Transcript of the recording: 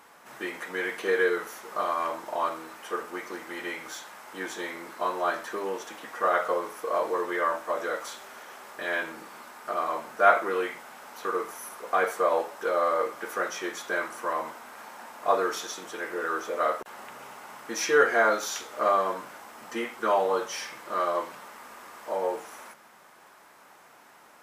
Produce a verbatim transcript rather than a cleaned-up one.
being communicative um, on sort of weekly meetings, using online tools to keep track of uh, where we are in projects, and um, that really sort of, I felt, uh, differentiates them from other systems integrators that I've. Bashir has um, deep knowledge um, of